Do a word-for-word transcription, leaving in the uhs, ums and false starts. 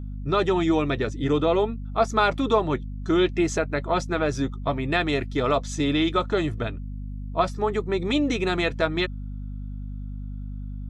Nagyon jól megy az irodalom, azt már tudom, hogy költészetnek azt nevezzük, ami nem ér ki a lap széléig a könyvben. Azt mondjuk még mindig nem értem, miért...